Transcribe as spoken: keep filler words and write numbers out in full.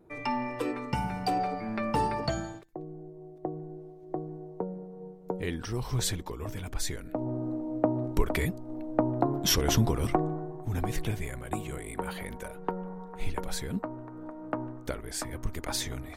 El rojo es el color de la pasión. ¿Por qué? Solo es un color, una mezcla de amarillo y magenta. ¿Y la pasión? Tal vez sea porque pasión